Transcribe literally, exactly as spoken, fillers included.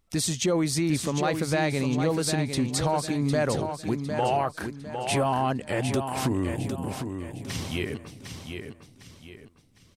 This is Joey Z from Life of Agony, and you're listening to Talking Metal with Mark, John, and the crew. Yeah, yeah, yeah.